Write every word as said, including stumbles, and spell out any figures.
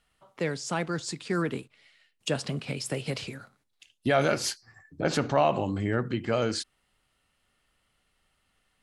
their cybersecurity just in case they hit here? Yeah, that's that's a problem here because